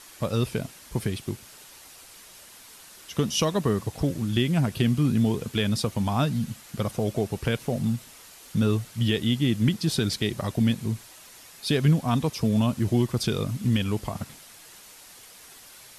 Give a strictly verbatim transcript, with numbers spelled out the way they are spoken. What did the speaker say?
og adfærd på Facebook. Skønt Zuckerberg og co. længe har kæmpet imod at blande sig for meget i, hvad der foregår på platformen, med "vi er ikke et medieselskab"-argumentet, ser vi nu andre toner i hovedkvarteret i Menlo Park.